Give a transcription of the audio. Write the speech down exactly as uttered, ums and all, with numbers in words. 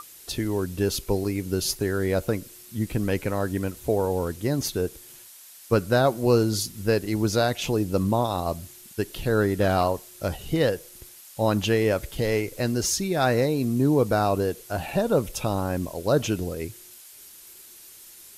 to or disbelieve this theory. I think you can make an argument for or against it, but that was that it was actually the mob that carried out a hit on J F K, and the C I A knew about it ahead of time, allegedly,